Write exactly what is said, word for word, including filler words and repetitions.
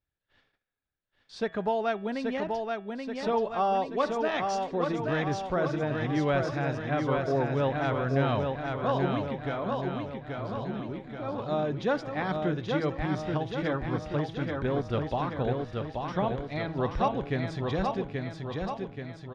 Sick of all that winning Sick yet? Of all that winning yet? So, uh, what's so, next uh, for what's the greatest president the U S has ever or will ever know? Well, a week ago, well, a week ago, well, a week ago, uh, just after the G O P's healthcare replacement bill debacle, Trump and Republicans suggested, suggested,